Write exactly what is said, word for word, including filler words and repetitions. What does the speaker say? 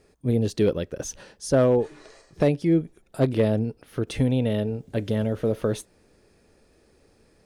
We can just do it like this. So thank you again for tuning in again or for the first